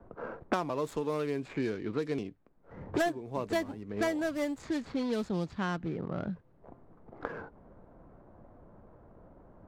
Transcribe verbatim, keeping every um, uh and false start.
大马都抽到那边去了，有在跟你吃文化的吗？也没有。在那边刺青有什么差别吗？